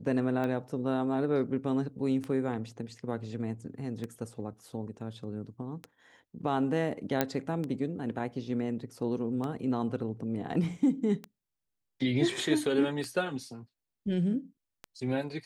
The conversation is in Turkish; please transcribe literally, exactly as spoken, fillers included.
denemeler yaptığım dönemlerde böyle bir bana bu infoyu vermiş. Demişti ki bak Jimi Hendrix de solaklı sol gitar çalıyordu falan. Ben de gerçekten bir gün hani belki Jimi Hendrix oluruma inandırıldım yani. İlginç bir şey söylememi ister misin? Hı hı. Jimi Hendrix